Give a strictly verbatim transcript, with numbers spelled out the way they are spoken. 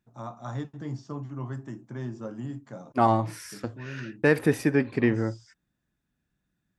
A, a retenção de noventa e três ali, cara. Nossa, foi... deve ter sido incrível. Nossa.